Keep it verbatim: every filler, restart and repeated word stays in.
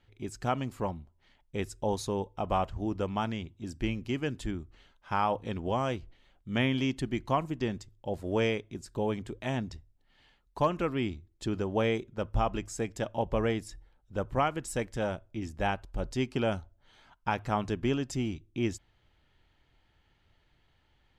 it's coming from. It's also about who the money is being given to, how and why, mainly to be confident of where it's going to end. Contrary to the way the public sector operates, the private sector is that particular. Accountability is